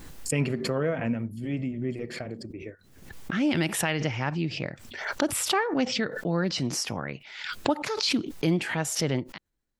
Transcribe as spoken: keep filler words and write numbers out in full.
Thank you, Victoria. And I'm really, really excited to be here. I am excited to have you here. Let's start with your origin story. What got you interested in